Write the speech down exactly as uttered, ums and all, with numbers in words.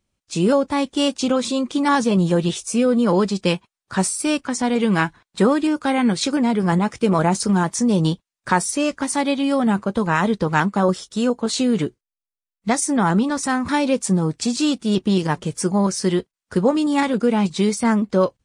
受容体系チロシンキナーゼにより必要に応じて活性化されるが、上流からのシグナルがなくてもラスが常に活性化されるようなことがあると癌化を引き起こし得る。ラスのアミノ酸配列のうち ジーティーピー が結合するくぼみにあるぐらいじゅうさんと